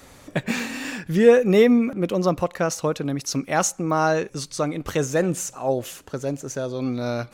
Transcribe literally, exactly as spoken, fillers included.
Wir nehmen mit unserem Podcast heute nämlich zum ersten Mal sozusagen in Präsenz auf. Präsenz ist ja so ein